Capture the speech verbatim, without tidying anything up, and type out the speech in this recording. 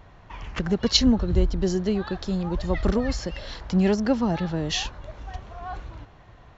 Тогда почему, когда я тебе задаю какие-нибудь вопросы, ты не разговариваешь?